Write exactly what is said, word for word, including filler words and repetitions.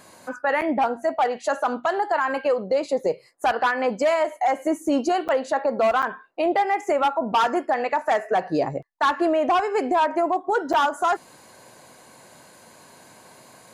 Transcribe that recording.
transparent ढंग से परीक्षा संपन्न कराने के उद्देश्य से सरकार ने जेएसएससी सीजीएल परीक्षा के दौरान इंटरनेट सेवा को बाधित करने का फैसला किया है, ताकि मेधावी विद्यार्थियों को कुछ जालसाज